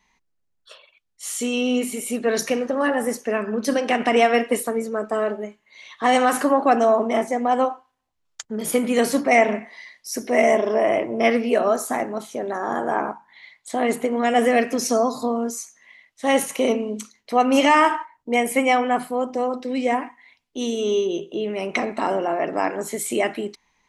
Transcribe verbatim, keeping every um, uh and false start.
Sí, sí, sí, pero es que no tengo ganas de esperar mucho. Me encantaría verte esta misma tarde. Además, como cuando me has llamado, me he sentido súper, súper eh, nerviosa, emocionada. ¿Sabes? Tengo ganas de ver tus ojos. ¿Sabes? Que mm, tu amiga me ha enseñado una foto tuya y, y me ha encantado, la verdad. No sé si a ti.